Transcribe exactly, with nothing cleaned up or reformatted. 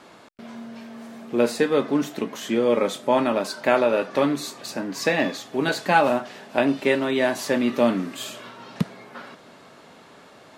La seva construcció respon a l'escala de tons sencers, una escala en què no hi ha semitons.